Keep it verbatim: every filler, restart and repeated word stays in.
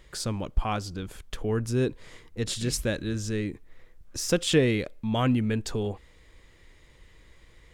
somewhat positive towards it. It's just that it is a such a monumental